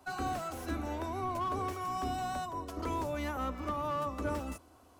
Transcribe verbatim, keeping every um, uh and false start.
آسمون رو روی ابرار